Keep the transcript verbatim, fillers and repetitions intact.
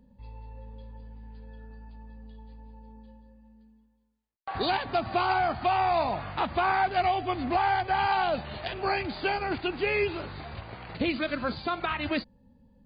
Let the fire fall, a fire that opens blind eyes and brings sinners to Jesus. He's looking for somebody with